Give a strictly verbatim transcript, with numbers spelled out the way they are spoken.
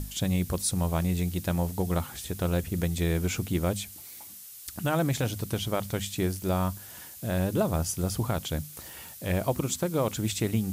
i podsumowanie. Dzięki temu w Google'ach się to lepiej będzie wyszukiwać. No ale myślę, że to też wartość jest dla, dla Was, dla słuchaczy. Oprócz tego oczywiście link